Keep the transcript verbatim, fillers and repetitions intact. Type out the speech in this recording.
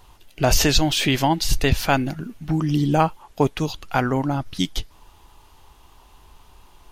La saison suivante, Stéphane Boulila retourne à l'Olympique.